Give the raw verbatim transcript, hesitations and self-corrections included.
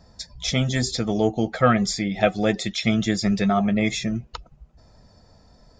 Changes to the local currency have led to changes in denomination.